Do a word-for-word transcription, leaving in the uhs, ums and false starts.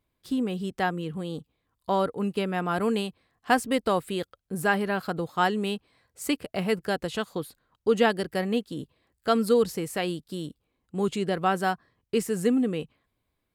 ہی میں ہی تعمیر ہوئیں اور ان کے معماروں نے حسب توفیق ظاہرہ خدوخال میں سکھ عہد کا تشخص اجاگر کرنے کی کمزور سے سعی کی موچی دروازہ اس ضمن میں